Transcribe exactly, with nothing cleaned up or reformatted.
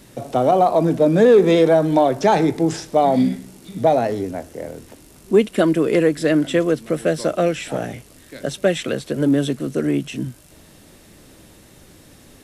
Vele, amit a nővérem a Csahi pusztán beleénekelt. We'd come to Érzémtse with Professor Alsfai, a specialist in the music of the region.